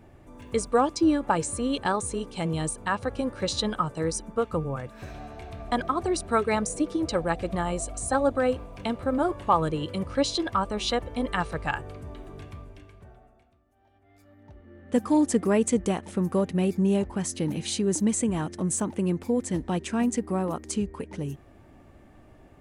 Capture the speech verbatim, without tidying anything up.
is brought to you by C L C Kenya's African Christian Authors Book Award, an authors program seeking to recognize, celebrate, and promote quality in Christian authorship in Africa. The call to greater depth from God made Neo question if she was missing out on something important by trying to grow up too quickly.